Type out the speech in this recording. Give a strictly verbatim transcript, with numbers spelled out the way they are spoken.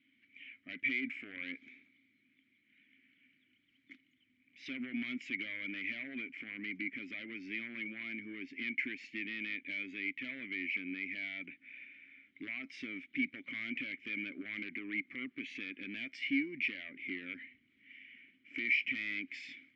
I paid for it several months ago, and they held it for me because I was the only one who was interested in it as a television. They had lots of people contact them that wanted to repurpose it, and that's huge out here. Fish tanks,